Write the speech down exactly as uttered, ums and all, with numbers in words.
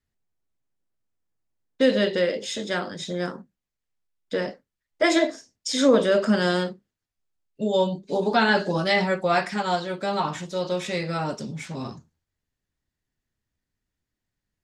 对对对，是这样的，是这样。对，但是其实我觉得可能我我不管在国内还是国外看到，就是跟老师做都是一个怎么说？